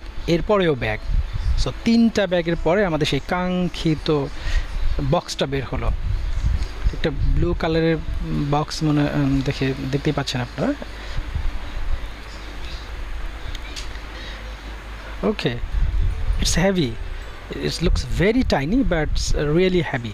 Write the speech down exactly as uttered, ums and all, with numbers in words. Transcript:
এরপরেও bag. So তিনটা ব্যাগের পরে আমাদের সেই কাঙ্ক্ষিত বক্সটা বের হলো। একটা ব্লু কালারের বক্স মনে দেখে দেখতেই পাচ্ছেন আপনারা। ওকে, it's heavy, it looks very tiny but it's really heavy.